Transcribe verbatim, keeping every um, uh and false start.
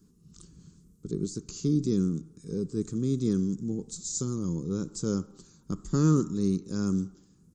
But it was the comedian, uh, the comedian Mort Salau that uh, apparently um,